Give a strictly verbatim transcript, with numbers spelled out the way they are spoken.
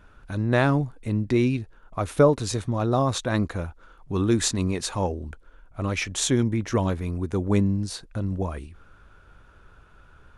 And now, indeed, I felt as if my last anchor were loosening its hold, and I should soon be driving with the winds and waves.